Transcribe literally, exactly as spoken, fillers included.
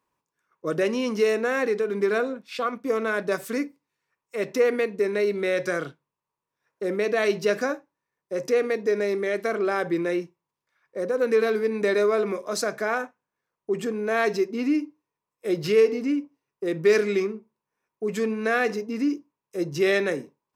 o dañi njeenaari daɗondiral championnat d'Afrique e temedde nayi meetar e médaille jaka e temedde nayi meetar laabi nayi e daɗondiral winderewal mo Osaka ujunnaaje ɗiɗi e jeeɗiɗi e Berlin ujunnaaje ɗiɗi e jeenayi